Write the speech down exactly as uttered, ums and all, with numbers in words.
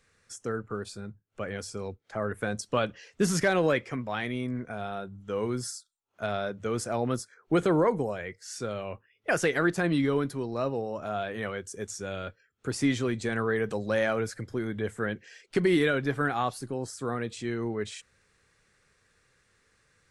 third person, but you know, still tower defense. But this is kind of like combining uh, those uh, those elements with a roguelike. So yeah, it's like every time you go into a level, uh, you know, it's it's uh, procedurally generated. The layout is completely different. Could be, you know, different obstacles thrown at you, which